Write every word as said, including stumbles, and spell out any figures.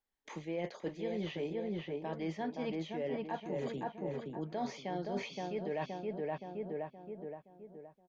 pouvait être dirigé par des intellectuels appauvris ou d'anciens officiers de l'armée de l'armée de l'armée de l'armée de l'armée